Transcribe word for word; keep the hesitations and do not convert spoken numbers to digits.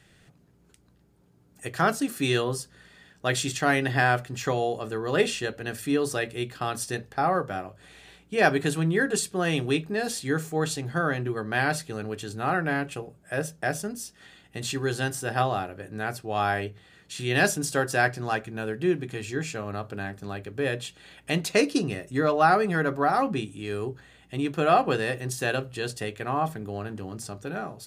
It constantly feels like she's trying to have control of the relationship, and it feels like a constant power battle. Yeah, because when you're displaying weakness, you're forcing her into her masculine, which is not her natural es- essence, and she resents the hell out of it. And that's why she, in essence, starts acting like another dude, because you're showing up and acting like a bitch and taking it. You're allowing her to browbeat you, and you put up with it instead of just taking off and going and doing something else.